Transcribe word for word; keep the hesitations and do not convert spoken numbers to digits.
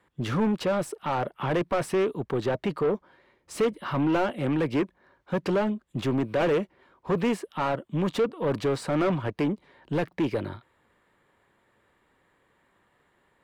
ᱡᱷᱩᱢ ᱪᱟᱥ ᱟᱨ ᱟᱰᱮᱯᱟᱥᱮ ᱩᱯᱚᱡᱟᱹᱛᱤ ᱠᱚ ᱥᱮᱪ ᱦᱟᱢᱞᱟ ᱮᱢ ᱞᱟᱹᱜᱤᱫ ᱦᱟᱸᱛᱞᱟᱝ, ᱡᱩᱢᱤᱫ ᱫᱟᱲᱮ, ᱦᱩᱫᱤᱥ ᱟᱨ ᱢᱩᱪᱟᱹᱫ ᱚᱨᱡᱚ ᱥᱟᱱᱟᱢ ᱦᱟᱹᱴᱤᱧ ᱞᱟᱹᱠᱛᱤ ᱠᱟᱱᱟ ᱾